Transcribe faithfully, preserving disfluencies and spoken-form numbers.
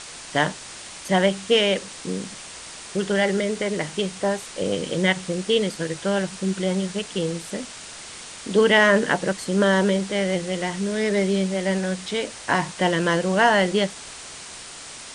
¿tá? Sabes que mm, culturalmente en las fiestas eh, en Argentina y sobre todo los cumpleaños de quince duran aproximadamente desde las nueve diez de la noche hasta la madrugada del día